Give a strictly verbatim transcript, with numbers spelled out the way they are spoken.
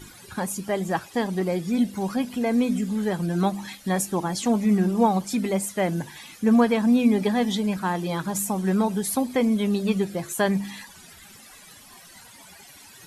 principales artères de la ville pour réclamer du gouvernement l'instauration d'une loi anti-blasphème. Le mois dernier, une grève générale et un rassemblement de centaines de milliers de personnes